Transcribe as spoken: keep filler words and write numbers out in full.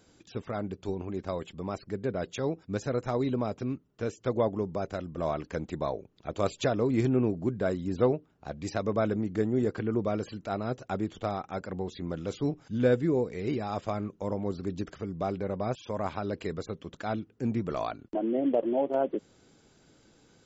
ስፍራ እንድትሆን ሁኔታዎች በማስገደዳቸው መሰረታዊ ልማትም ተስተጓጉሎባታል ብለዋል ከንቲባው። አቶ አስቻለው ይህንኑ ጉዳይ ይዘው አዲስ አበባ ለሚገኙ የክልሉ ባለስልጣናት አቤቱታ አቅርበው ሲመለሱ ለቪኦኤ የአፋን ኦሮሞ ዝግጅት ክፍል ባልደረባ ሶራ ሐለኬ በሰጡት ቃል እንዲህ ብለዋል።